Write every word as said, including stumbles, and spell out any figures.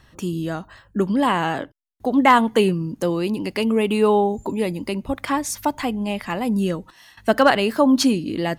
thì đúng là cũng đang tìm tới những cái kênh radio cũng như là những kênh podcast phát thanh nghe khá là nhiều. Và các bạn ấy không chỉ là